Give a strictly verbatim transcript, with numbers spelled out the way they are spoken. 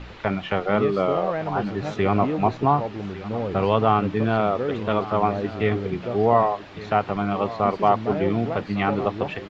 كان شغال مهندس صيانة في مصنع. فالوضع عندنا بشتغل طبعا ست أيام في الأسبوع، الساعة تمانية لغاية الساعة أربعة كل يوم، فالدنيا عندي ضغطة بشكل